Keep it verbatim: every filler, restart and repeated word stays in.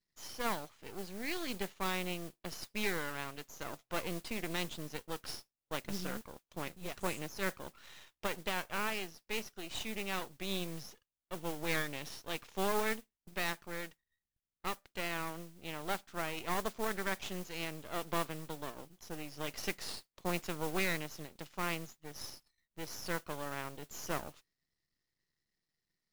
self. It was really defining a sphere around itself, but in two dimensions it looks like a mm-hmm. circle, point, yes. point in a circle. But that eye is basically shooting out beams of awareness, like forward, backward, up, down, you know, left, right, all the four directions and above and below. So these like six points of awareness, and it defines this this circle around itself.